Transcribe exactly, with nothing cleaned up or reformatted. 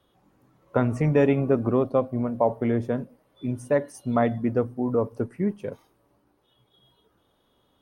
Considering the growth of human population, insects might be the food of the future.